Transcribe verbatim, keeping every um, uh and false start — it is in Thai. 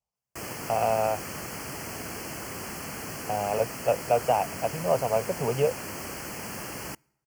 อ่าอ่าเราเราเราจ่ายอาทิตย์ละสองร้อยก็ถือว่าเยอะ